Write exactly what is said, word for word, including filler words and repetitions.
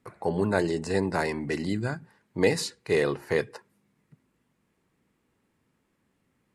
Com una llegenda embellida més que el fet.